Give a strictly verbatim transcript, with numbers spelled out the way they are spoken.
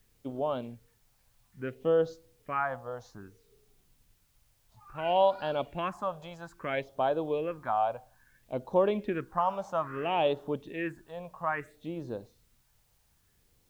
one, the first five verses. Paul, an apostle of Jesus Christ by the will of God, according to the promise of life which is in Christ Jesus,